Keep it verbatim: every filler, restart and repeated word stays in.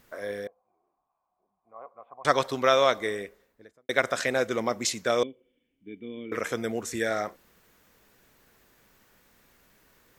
Eh, nos hemos acostumbrado a que el stand de Cartagena es de los más visitados de toda la región de Murcia.